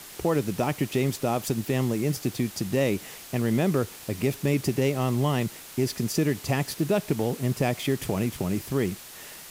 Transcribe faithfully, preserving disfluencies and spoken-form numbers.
support of the Doctor James Dobson Family Institute today. And remember, a gift made today online is considered tax deductible in tax year twenty twenty-three.